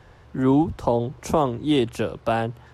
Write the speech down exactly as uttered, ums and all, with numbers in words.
如同创业者般